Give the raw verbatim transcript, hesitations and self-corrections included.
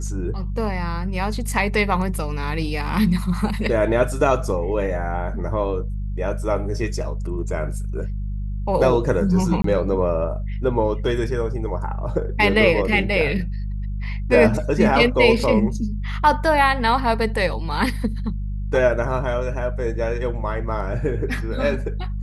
是哦，对啊，你要去猜对方会走哪里呀、啊？对啊，你要知道走位啊，然后你要知道那些角度这样子的。我那我可能就是没有那么那么对这些东西那么好，太累了，太累了。对啊，而且还要沟通。哦，对啊，然后还要被队友骂。对啊，然后还要还要被人家用麦骂，就是